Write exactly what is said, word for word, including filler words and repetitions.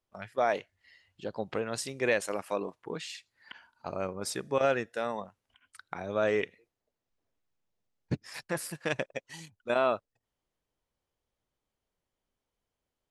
Nós vai. Já comprei nosso ingresso. Ela falou, poxa, ah, vamos embora então, ó. Aí vai. Não,